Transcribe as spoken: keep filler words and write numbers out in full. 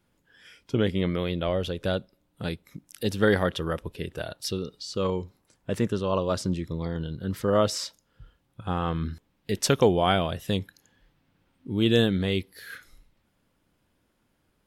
to making a million dollars like that. Like, it's very hard to replicate that. So, so I think there's a lot of lessons you can learn. And, and for us, um, it took a while. I think we didn't make,